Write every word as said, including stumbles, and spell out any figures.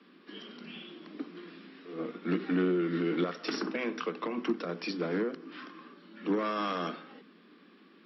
L'artiste peintre, comme tout artiste d'ailleurs, doit